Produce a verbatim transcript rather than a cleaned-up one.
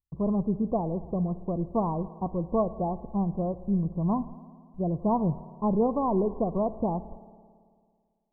Plataformas digitales como Spotify, Apple Podcast, Anchor y mucho más. Ya lo sabes, arroba Alexa Broadcast.